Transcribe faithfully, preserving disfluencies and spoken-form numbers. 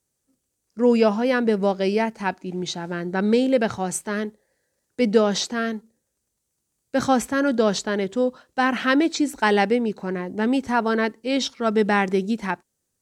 رویاهایم به واقعیت تبدیل می شوند و میل به خواستن، به داشتن، به خواستن و داشتن تو بر همه چیز غلبه می کند و می تواند عشق را به بردگی تبدیل